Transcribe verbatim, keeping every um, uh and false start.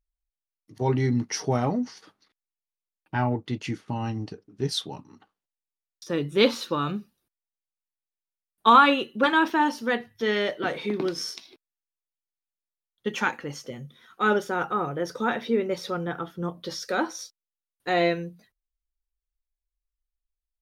volume twelve. How did you find this one? So this one, I when I first read the like who was the track listing, I was like, oh, there's quite a few in this one that I've not discussed. Um,